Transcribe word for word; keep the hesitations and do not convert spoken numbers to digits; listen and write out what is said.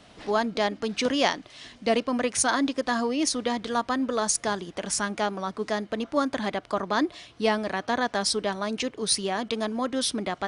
penipuan dan pencurian. Dari pemeriksaan diketahui sudah delapan belas kali tersangka melakukan penipuan terhadap korban yang rata-rata sudah lanjut usia dengan modus mendapat